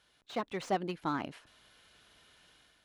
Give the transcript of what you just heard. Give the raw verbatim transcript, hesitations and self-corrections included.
Chapter seventy-five.